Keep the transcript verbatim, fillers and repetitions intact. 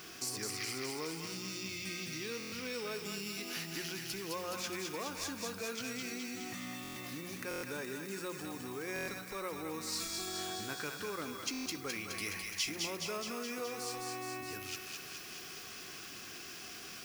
Держи, лови, держи, лови, держите ваши, ваши багажи. Никогда я не забуду этот паровоз, на котором чики-барики чемодан увез. Держи.